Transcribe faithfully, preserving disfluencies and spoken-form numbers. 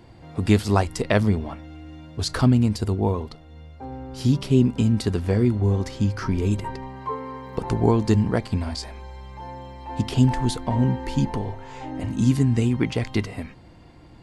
who gives light to everyone, was coming into the world. He came into the very world he created, but the world didn't recognize him. He came to his own people, and even they rejected him.